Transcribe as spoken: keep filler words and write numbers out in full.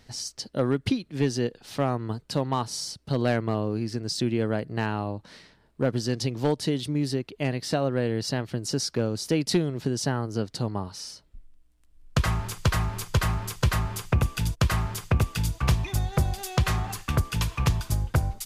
A repeat visit from Tomas Palermo. He's in the studio right now, representing Voltage Music and Accelerator San Francisco. Stay tuned for the sounds of Tomas.